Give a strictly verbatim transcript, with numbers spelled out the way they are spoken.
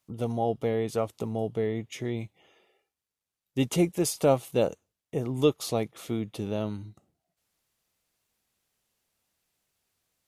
the mulberries off the mulberry tree. They take the stuff that it looks like food to them.